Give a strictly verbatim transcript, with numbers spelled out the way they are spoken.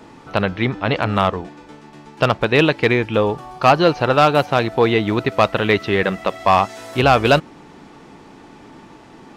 తన డ్రీమ్ అని అన్నారు. తన పదేళ్ల కెరీర్లో కాజల్ సరదాగా సాగిపోయే యువతి పాత్రలే చేయడం తప్ప ఇలా విలన్